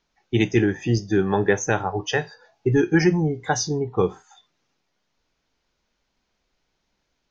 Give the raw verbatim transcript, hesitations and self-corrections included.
Il était le fils de Mangassar Aroutchev et de Eugénie Krasilnikov.